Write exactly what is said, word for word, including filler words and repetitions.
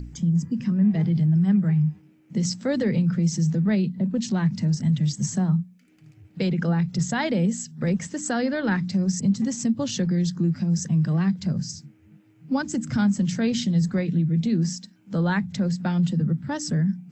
proteins become embedded in the membrane. This further increases the rate at which lactose enters the cell. Beta-galactosidase breaks the cellular lactose into the simple sugars glucose and galactose. Once its concentration is greatly reduced, the lactose bound to the repressor